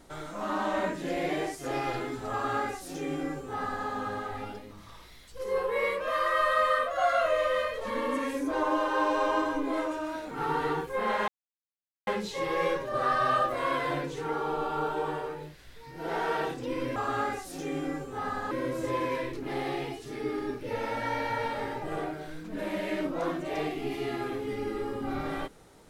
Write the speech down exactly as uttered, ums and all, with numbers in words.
Our distant hearts to bind, to remember it this moment of friendship, love, and joy, that new hearts to bind, music made together, may one day hear you.